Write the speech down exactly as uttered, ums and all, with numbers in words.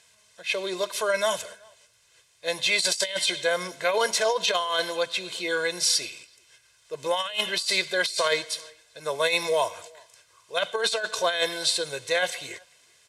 or shall we look for another? And Jesus answered them, go and tell John what you hear and see. The blind receive their sight, and the lame walk. Lepers are cleansed, and the deaf hear.